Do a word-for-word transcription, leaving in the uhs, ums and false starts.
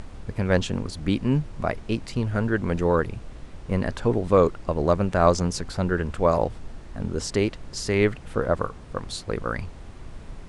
The convention was beaten by eighteen hundred majority in a total vote of eleven thousand six hundred twelve, and the state saved forever from slavery.